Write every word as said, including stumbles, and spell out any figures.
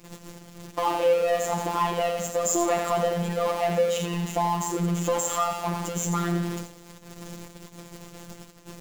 Areas of violence also recorded below average rainfalls in the first half of this month.